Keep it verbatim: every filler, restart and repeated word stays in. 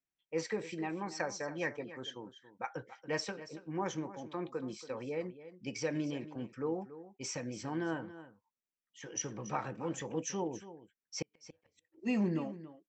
Est-ce que finalement ça a servi à quelque chose? Bah, heu, la seule moi je me contente comme historienne d'examiner le complot et sa mise en œuvre. Je je peux pas répondre sur autre chose. C'est oui ou non?